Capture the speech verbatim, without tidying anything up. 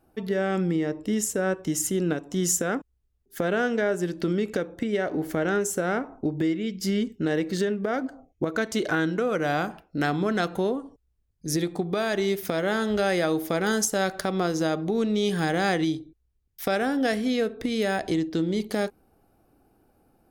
moja mia tisa tisini na tisa. Faranga zilitumika pia Ufaransa, Ubelgiji na Luxembourg, wakati Andorra na Monaco zilikubali faranga ya Ufaransa kama zabuni halali. Faranga hiyo pia ilitumika